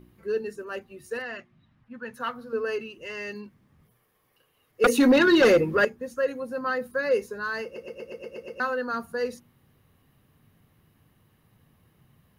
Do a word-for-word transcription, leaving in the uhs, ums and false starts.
goodness, and like you said, you've been talking to the lady, and it's humiliating. Like, this lady was in my face, and I out in my face.